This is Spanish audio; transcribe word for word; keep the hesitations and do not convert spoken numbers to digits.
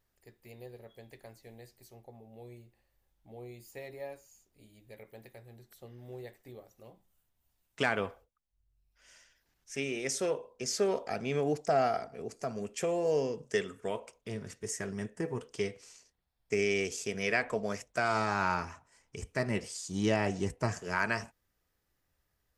que tiene de repente canciones que son como muy, muy serias y de repente canciones que son muy activas, ¿no? Claro. Sí, eso, eso a mí me gusta, me gusta mucho del rock en especialmente porque te genera como esta, esta energía y estas ganas